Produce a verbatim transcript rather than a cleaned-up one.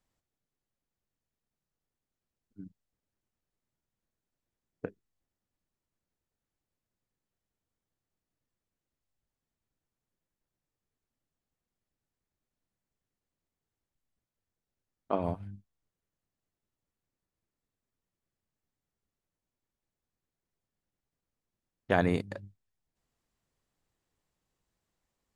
اه. يعني